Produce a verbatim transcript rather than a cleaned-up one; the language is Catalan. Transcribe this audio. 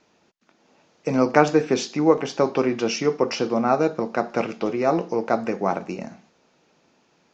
En el cas de festiu aquesta autorització pot ser donada pel cap territorial o el cap de guàrdia.